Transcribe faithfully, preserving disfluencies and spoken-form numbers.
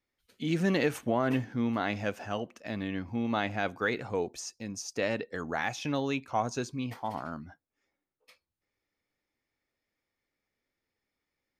Even if one whom I have helped and in whom I have great hopes instead irrationally causes me harm,